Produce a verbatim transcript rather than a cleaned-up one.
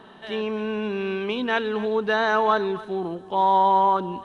من الهدى والفرقان